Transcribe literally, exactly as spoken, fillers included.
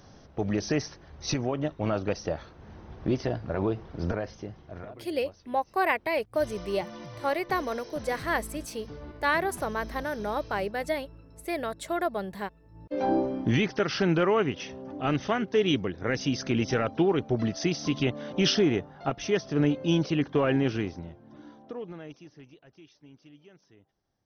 публицист, сегодня у нас в гостях. Витя, дорогой, здрасте. खिले मकराटा एक जिदिया थरे ता मनकु जहा आसीछि तार समाधान न पाइबा जाय से न छोड़ बंधा. Виктор Шендерович – анфан терибль российской литературы, публицистики и шире общественной и интеллектуальной жизни. Трудно найти среди отечественной интеллигенции